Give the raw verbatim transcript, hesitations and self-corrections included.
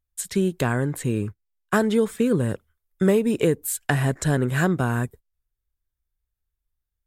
guarantee. And you'll feel it. Maybe it's a head-turning handbag,